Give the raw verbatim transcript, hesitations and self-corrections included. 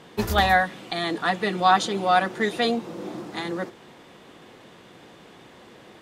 Claire, and I've been washing, waterproofing, and